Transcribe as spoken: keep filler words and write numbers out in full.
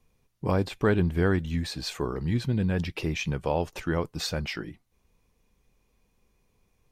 Widespread and varied uses for amusement and education evolved throughout the century.